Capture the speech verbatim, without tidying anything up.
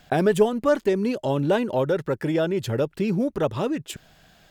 Amazon પર તેમની online order પ્રક્રિયાની ઝડપથી હું પ્રભાવિત છું.